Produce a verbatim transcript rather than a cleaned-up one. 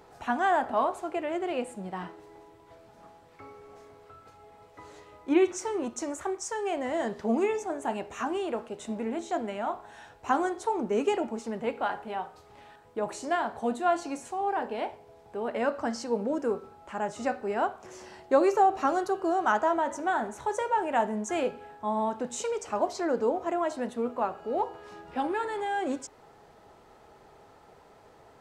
방 하나 더 소개를 해드리겠습니다. 일 층, 이 층, 삼 층에는 동일선상에 방이 이렇게 준비를 해주셨네요. 방은 총 네 개로 보시면 될 것 같아요. 역시나 거주하시기 수월하게 또 에어컨 시공 모두 달아주셨고요. 여기서 방은 조금 아담하지만 서재방이라든지 어, 또 취미 작업실로도 활용하시면 좋을 것 같고, 벽면에는 이